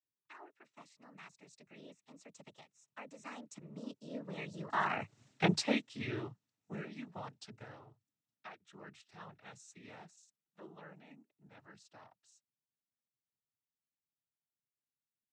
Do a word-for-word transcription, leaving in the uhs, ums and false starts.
Our professional master's degrees and certificates are designed to meet you where you are and take you where you want to go. At Georgetown S C S, the learning never stops.